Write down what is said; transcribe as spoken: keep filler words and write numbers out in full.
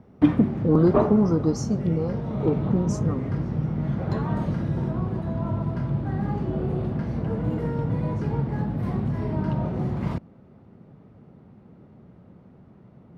On le trouve de Sydney au Queensland.